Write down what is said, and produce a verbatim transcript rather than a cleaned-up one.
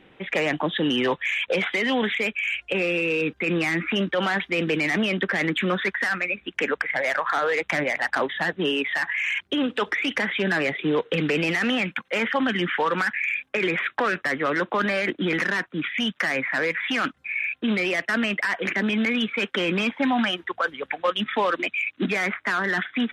que habían consumido este dulce eh, tenían síntomas de envenenamiento, que habían hecho unos exámenes y que lo que se había arrojado era que había la causa de esa intoxicación había sido envenenamiento. Eso me lo informa el escolta, yo hablo con él y él ratifica esa versión. Inmediatamente, ah, él también me dice que en ese momento, cuando yo pongo el informe, ya estaba la